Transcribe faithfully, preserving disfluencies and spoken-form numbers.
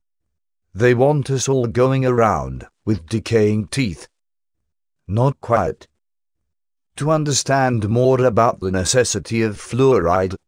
They want us all going around with decaying teeth. Not quite. To understand more about the necessity of fluoride,